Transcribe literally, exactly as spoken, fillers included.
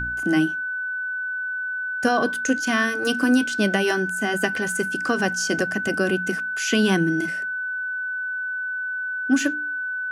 To odczucia niekoniecznie dające zaklasyfikować się do kategorii tych przyjemnych. Muszę